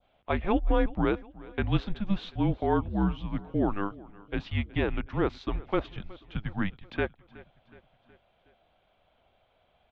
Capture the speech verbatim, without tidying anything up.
I held my breath and listened to the slow, hard words of the coroner as he again addressed some questions to the great detective.